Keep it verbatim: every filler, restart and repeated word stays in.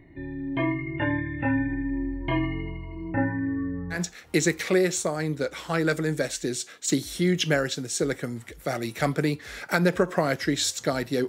And is a clear sign that high-level investors see huge merit in the Silicon Valley company and their proprietary Skydio